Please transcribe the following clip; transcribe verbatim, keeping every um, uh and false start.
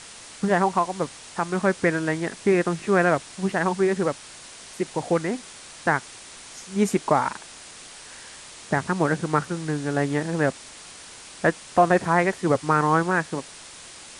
ผู้ชายห้องเขาก็แบบทำไม่ค่อยเป็นอะไรเงี้ยพี่เลยต้องช่วยแล้วแบบผู้ชายห้องพี่ก็คือแบบสิบกว่าคนเองจากยี่สิบกว่าจากทั้งหมดก็คือมาครึ่งหนึ่งอะไรเงี้ยก็เลยแบบแล้วตอนท้ายๆก็คือแบบมาน้อยมากคือแบบ